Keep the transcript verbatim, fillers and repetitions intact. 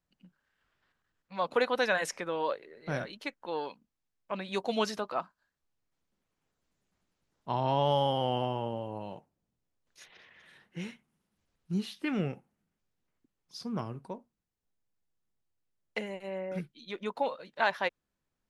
まあ、これ答えじゃないですけど、いや、はい。結構、あの、横文字とか、ああ。えにしても、そんなんあるか？えー、よ、横、あ、はい。